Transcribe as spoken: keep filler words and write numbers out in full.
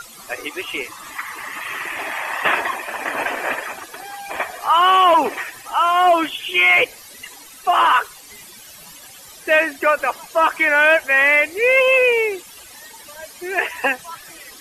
Ibushi. Oh! Oh shit! Fuck! That's got the fucking hurt, man!